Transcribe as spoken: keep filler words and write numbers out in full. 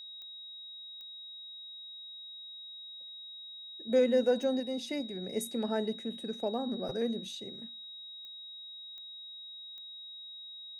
Böyle racon dediğin şey gibi mi? Eski mahalle kültürü falan mı var? Öyle bir şey mi?